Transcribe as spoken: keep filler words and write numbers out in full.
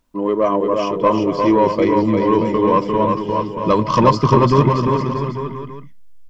نويبع والشيطان وسيوة وفيوم والأقصر وأسوان. لو أنت خلصت كل دول